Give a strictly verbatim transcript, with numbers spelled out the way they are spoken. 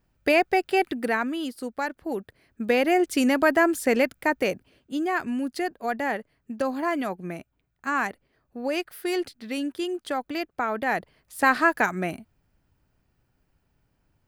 ᱯᱮ ᱯᱮᱠᱮᱴ ᱜᱨᱟᱢᱤ ᱥᱩᱯᱟᱨᱯᱷᱩᱰ ᱵᱮᱨᱮᱞ ᱪᱤᱱᱟ ᱵᱟᱫᱟᱢ ᱥᱮᱞᱮᱫ ᱠᱟᱛᱮᱫ ᱤᱧᱟᱜ ᱢᱩᱪᱟᱹᱫ ᱚᱨᱰᱟᱨ ᱫᱚᱲᱦᱟ ᱧᱚᱜᱽ ᱢᱮ ᱟᱨ ᱣᱮᱤᱠᱯᱷᱤᱞᱰ ᱰᱨᱤᱝᱠᱤᱝ ᱪᱳᱠᱞᱮᱴ ᱯᱟᱣᱰᱟᱨ ᱥᱟᱦᱟ ᱠᱟᱜ ᱢᱮ ᱾